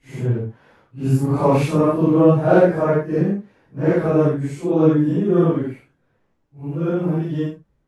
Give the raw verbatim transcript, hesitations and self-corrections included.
düşünelim. Biz bu karşı tarafta duran her karakterin ne kadar güçlü olabildiğini gördük. Bunların hani